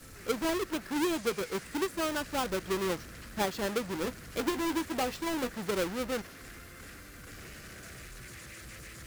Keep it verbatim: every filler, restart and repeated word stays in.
Özellikle kıyı Ege'de etkili sağanaklar bekleniyor. Perşembe günü Ege bölgesi başta olmak üzere yılın